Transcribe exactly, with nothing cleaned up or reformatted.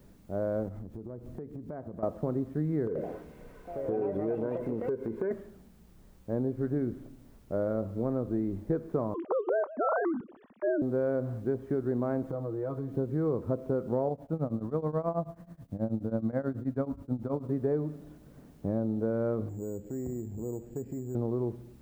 Uh, I should like to take you back about twenty-three years to the year nineteen fifty-six and introduce uh, one of the hit songs. And uh, this should remind some of the others of you of Hut-Tut Ralston on the Rilla-Raw, and uh, Maresy Dotes and Dozy Dotes, and uh, the three little fishies in a little